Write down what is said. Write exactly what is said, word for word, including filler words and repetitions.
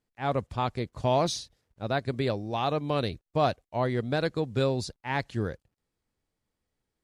out-of-pocket costs. Now, that could be a lot of money, but are your medical bills accurate?